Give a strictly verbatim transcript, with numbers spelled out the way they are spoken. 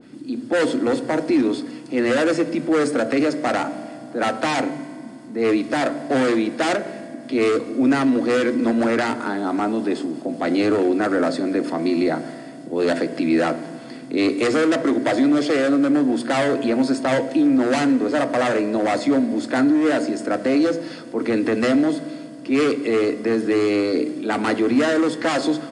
y pos los partidos generar ese tipo de estrategias para tratar de evitar o evitar que una mujer no muera a manos de su compañero o una relación de familia o de afectividad. Eh, esa es la preocupación nuestra, es donde hemos buscado y hemos estado innovando, esa es la palabra, innovación, buscando ideas y estrategias, porque entendemos que eh, desde la mayoría de los casos